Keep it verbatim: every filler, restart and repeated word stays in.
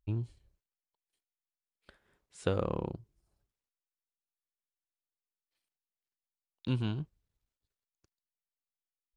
So, mm-hmm.